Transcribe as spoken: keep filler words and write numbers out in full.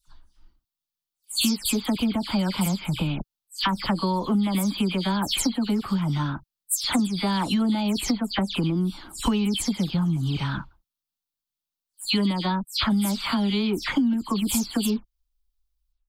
예수께서 대답하여 가라사대 악하고 음란한 세대가 표적을 구하나 선지자 요나의 표적밖에는 보일 표적이 없느니라. 요나가 밤낮 사흘을 큰 물고기 뱃속에